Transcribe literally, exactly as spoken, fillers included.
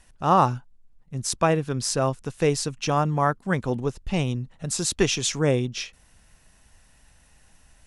Ah! In spite of himself, the face of John Mark wrinkled with pain and suspicious rage.